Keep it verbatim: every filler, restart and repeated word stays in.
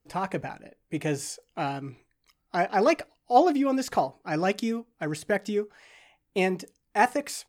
talk about it because um, I, I like all of you on this call. I like you. I respect you. And ethics